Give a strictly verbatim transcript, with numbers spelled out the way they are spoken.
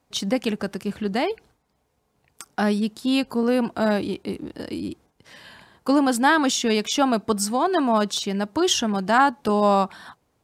чи декілька таких людей, які, коли, коли ми знаємо, що якщо ми подзвонимо чи напишемо, да, то